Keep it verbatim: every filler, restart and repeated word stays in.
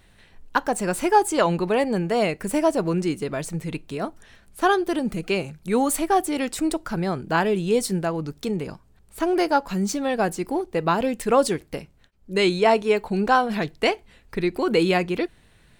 아까 제가 세 가지 언급을 했는데 그 세 가지가 뭔지 이제 말씀드릴게요. 사람들은 되게 요 세 가지를 충족하면 나를 이해해준다고 느낀대요. 상대가 관심을 가지고 내 말을 들어줄 때, 내 이야기에 공감할 때, 그리고 내 이야기를